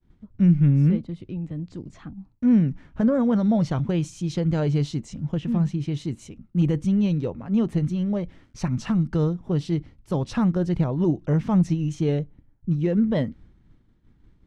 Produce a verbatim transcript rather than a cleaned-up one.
嗯哼，所以就去应征驻唱。嗯，很多人为了梦想会牺牲掉一些事情，或是放弃一些事情。嗯、你的经验有吗？你有曾经因为想唱歌，或者是走唱歌这条路而放弃一些你原本